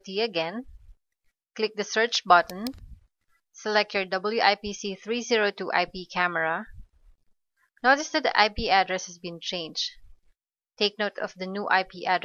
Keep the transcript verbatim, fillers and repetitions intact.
T again, click the search button, select your W I P C three oh two I P camera. Notice that the I P address has been changed. Take note of the new I P address